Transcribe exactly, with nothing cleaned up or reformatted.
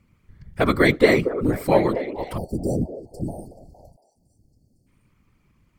Have a great day. Move forward. I'll talk again tomorrow.